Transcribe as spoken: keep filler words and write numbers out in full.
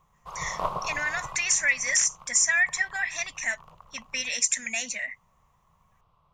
In one of these races, the Saratoga Handicap, he beat Exterminator.